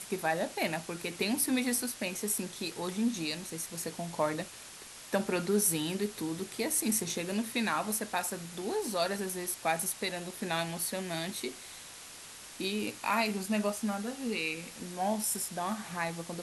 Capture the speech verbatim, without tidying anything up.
que vale a pena, porque tem uns filmes de suspense, assim, que hoje em dia, não sei se você concorda, estão produzindo e tudo, que assim, você chega no final, você passa duas horas, às vezes, quase esperando o final emocionante, e, ai, os negócios nada a ver. Nossa, se dá uma raiva quando